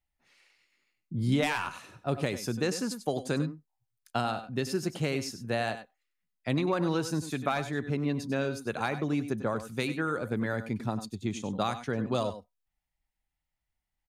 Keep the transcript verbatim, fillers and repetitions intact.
Yeah. Okay. So this is Fulton. Uh, this is a case that anyone who listens to Advisory Opinions knows that I believe the Darth Vader of American constitutional doctrine. Well,